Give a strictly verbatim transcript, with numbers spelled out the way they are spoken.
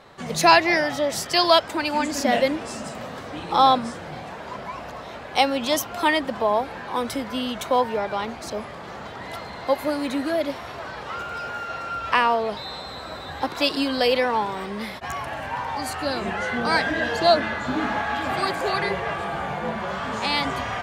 The Chargers are still up twenty-one to seven. Um, and we just punted the ball onto the twelve yard line, so hopefully we do good. I'll update you later on. Let's go. All right, so fourth quarter, and